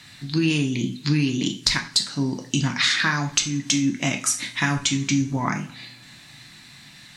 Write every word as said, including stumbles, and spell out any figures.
really, really tactical, you know, how to do X, how to do Y.